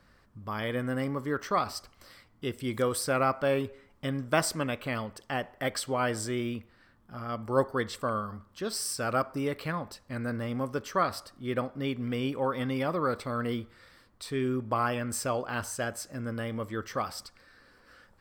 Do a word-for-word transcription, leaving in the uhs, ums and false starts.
Buy it in the name of your trust. If you go set up a investment account at X Y Z uh, brokerage firm, just set up the account in the name of the trust. You don't need me or any other attorney to buy and sell assets in the name of your trust.